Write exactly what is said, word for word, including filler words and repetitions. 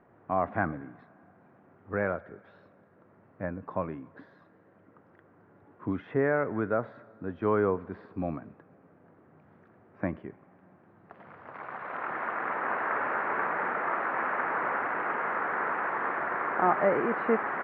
our families, relatives, and colleagues who share with us the joy of this moment. Thank you. Ja, ich